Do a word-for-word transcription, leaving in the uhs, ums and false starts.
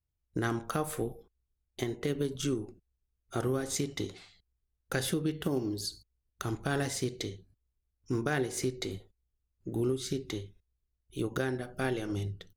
Nam Kafu, Entebbe Juo, Arua City, Kashubi Tombs, Kampala City, Mbale City, Gulu City, Uganda Parliament.